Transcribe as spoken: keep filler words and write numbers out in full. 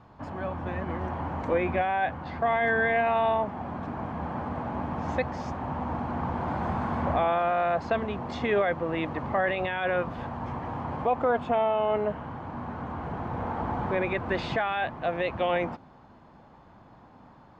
Rail fender. We got Tri-Rail six uh, seventy-two, I believe, departing out of Boca Raton. We're gonna get the shot of it going.